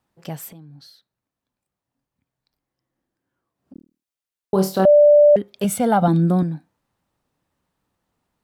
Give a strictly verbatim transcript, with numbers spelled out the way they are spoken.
¿Qué hacemos? Puesto es el abandono.